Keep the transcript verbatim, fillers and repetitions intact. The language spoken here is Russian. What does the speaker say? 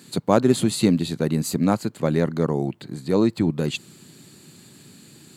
по адресу семьдесят один семнадцать Валерго Роуд. Сделайте удачно.